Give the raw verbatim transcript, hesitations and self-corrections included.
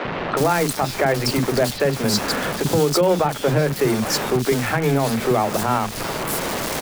Glide past guys to keep the best sediment to pull a goal back for her team, who've been hanging on throughout the half.